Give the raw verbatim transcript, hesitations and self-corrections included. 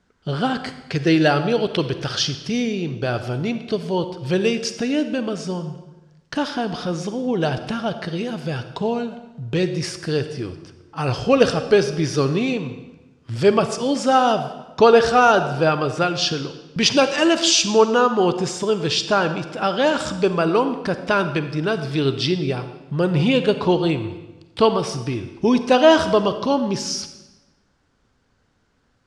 רק כדי להמיר אותו בתכשיטים, באבנים טובות ולהצטייד במזון. ככה הם חזרו לאתר הקריאה והכל בדיסקרטיות. הלכו לחפש ביזונים ומצאו זהב, כל אחד והמזל שלו. בשנת אלף שמונה מאות עשרים ושתיים התארח במלון קטן במדינת וירג'יניה מנהיג הקוראים, תומאס ביל. הוא התארח במקום מס...